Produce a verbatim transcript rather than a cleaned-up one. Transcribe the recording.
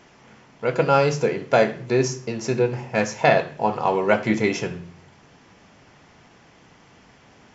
recognise the impact this incident has had on our reputation